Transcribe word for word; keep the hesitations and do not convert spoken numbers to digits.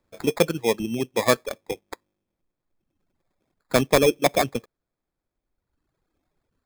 applicable هو بيموت بهارت اتاك. فانت لك ان